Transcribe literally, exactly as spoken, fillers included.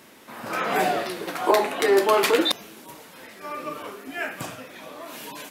Och, eh, varför?